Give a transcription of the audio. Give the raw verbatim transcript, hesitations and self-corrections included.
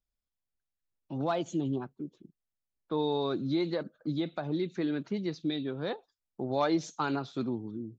Voice नहीं आती थी। तो ये जब ये पहली फिल्म थी जिसमें जो है वॉइस आना शुरू हुई।